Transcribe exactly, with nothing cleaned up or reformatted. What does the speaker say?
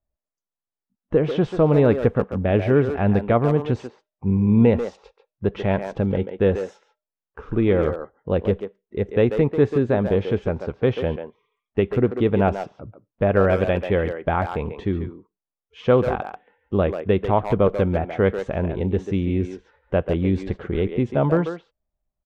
there's just so many like different measures, and the government just missed the chance to make this clear. Like if if they think this is ambitious and sufficient, they could have given us better evidentiary backing to show that. Like they talked about the metrics and the indices that they use to create these numbers.